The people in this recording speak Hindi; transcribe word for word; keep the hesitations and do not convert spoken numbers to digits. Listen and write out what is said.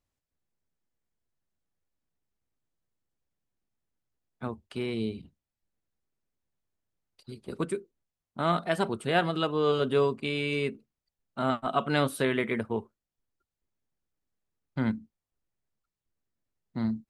ओके। ठीक है, कुछ हाँ ऐसा पूछो यार, मतलब जो कि अ, अपने उससे रिलेटेड हो। हम्म। हम्म।